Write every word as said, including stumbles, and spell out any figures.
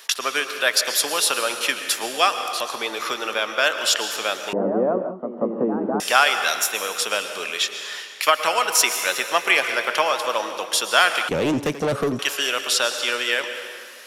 De har brutit räkenskapsår, så det var en Q två som kom in den sjunde november och slog förväntningarna. Guidance, det var ju också väldigt bullish. Kvartalets siffror, tittar man på det enskilda kvartalet var de också där tycker jag. Intäkterna sjunker fyra procent year over year.